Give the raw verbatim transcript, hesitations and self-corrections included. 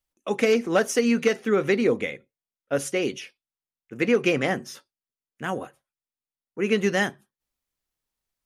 okay, let's say you get through a video game, a stage. The video game ends. Now what? What are you going to do then?